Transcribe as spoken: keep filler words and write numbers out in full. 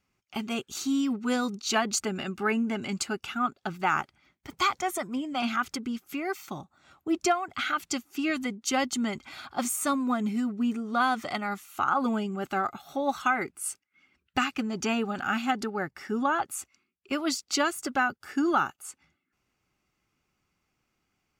and that he will judge them and bring them into account of that. But that doesn't mean they have to be fearful. We don't have to fear the judgment of someone who we love and are following with our whole hearts. Back in the day when I had to wear culottes, it was just about culottes.